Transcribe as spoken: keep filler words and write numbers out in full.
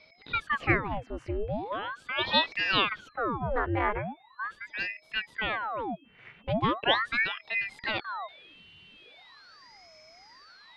Missus Hurley's will soon be here, so he's going to school will not matter. Missus Hurley, and that brings it after the school.